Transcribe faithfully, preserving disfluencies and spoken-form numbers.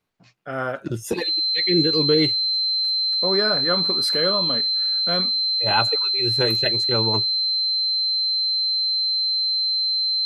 Uh, thirty second it'll be. Oh yeah, you haven't put the scale on, mate. Um, yeah, I think it'll be the thirty second scale one.